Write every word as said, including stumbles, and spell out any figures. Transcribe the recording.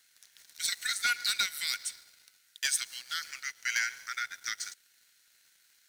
Mister President, under V A T is about nine hundred billion under the taxes.